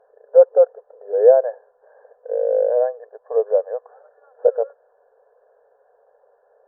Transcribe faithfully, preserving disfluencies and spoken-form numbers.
dört dörtlük gidiyor yani. Ee, herhangi bir problem yok. Fakat